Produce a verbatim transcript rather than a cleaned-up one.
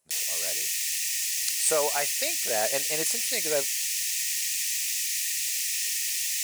already. So I think that, and, and it's interesting because I've